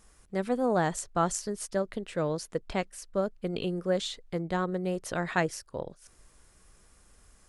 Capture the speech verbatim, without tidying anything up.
Nevertheless, Boston still controls the textbook in English and dominates our high schools.